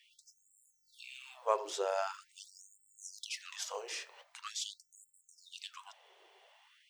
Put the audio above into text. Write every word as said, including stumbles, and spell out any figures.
Vamos a lições.